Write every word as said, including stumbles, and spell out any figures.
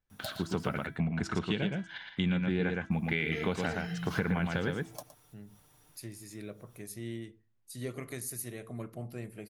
pues justo para, para que como que escogieras y no te dieras como que cosa escoger mal, ¿sabes? Sí, sí, sí, la, porque sí, sí, yo creo que ese sería como el punto de inflexión